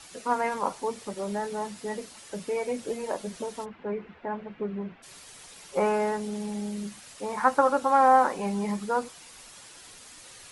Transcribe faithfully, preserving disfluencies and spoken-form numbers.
طبعا مقفول، فبقول لها إن أنا هشترك، بس هي ليه تقولي لأ بس هو كان كويس الكلام ده كله. آمم يعني حاسة برضه طبعا يعني هتجوز